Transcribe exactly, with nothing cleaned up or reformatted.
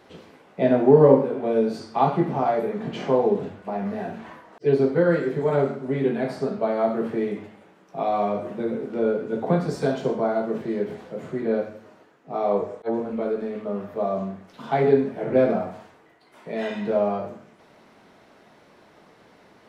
in a world that was occupied and controlled by men. There's a very, if you want to read an excellent biography, uh, the, the, the quintessential biography of, of Frida, uh, a woman by the name of um, Haydn Herrera. And uh,